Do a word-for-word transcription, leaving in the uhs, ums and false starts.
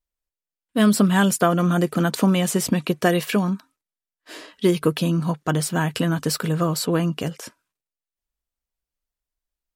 Vem som helst av dem hade kunnat få med sig smycket därifrån. Rick och King hoppades verkligen att det skulle vara så enkelt.